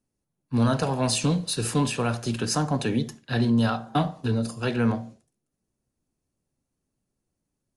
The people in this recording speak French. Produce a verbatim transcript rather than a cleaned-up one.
Mon intervention se fonde sur l'article cinquante-huit, alinéa un de notre règlement.